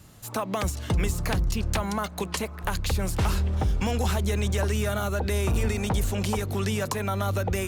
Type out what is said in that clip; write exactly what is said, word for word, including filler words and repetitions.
Stubborns, miskati tamako, take actions. ah, Mungu hajanijalia another day ili nijifungie kulia tena another day.